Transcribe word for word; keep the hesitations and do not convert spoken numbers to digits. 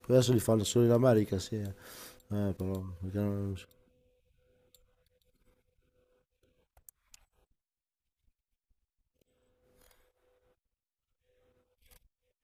Adesso li fanno solo in America, sì. Eh, però, perché non...